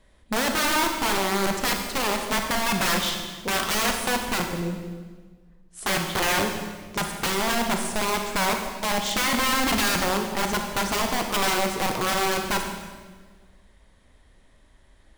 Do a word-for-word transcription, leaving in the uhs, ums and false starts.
Nearby fire attacked two of Bangladesh were also company. Sajjad disbanded his small troop and shut down the battle as it presented arms in honor of his